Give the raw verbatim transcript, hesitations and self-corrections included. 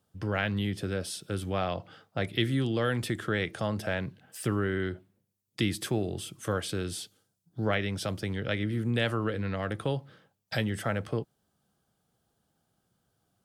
brand new to this as well. Like if you learn to create content through these tools versus writing something, like if you've never written an article and you're trying to put